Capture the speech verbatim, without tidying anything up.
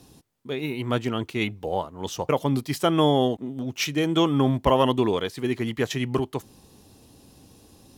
Beh, i immagino anche i boa, non lo so. Però quando ti stanno u uccidendo non provano dolore, si vede che gli piace di brutto